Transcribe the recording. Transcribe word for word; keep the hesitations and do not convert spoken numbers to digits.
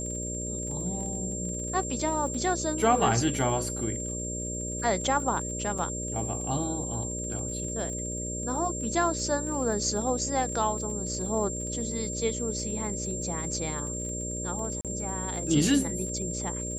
哦，它比较比较深入。Java 还是 JavaScript？ 呃 ，Java Java Java 啊啊，了解。对，然后比较深入的时候是在高中的时候，就是接触 C 和 C 加加，然后参加呃经济能力竞赛。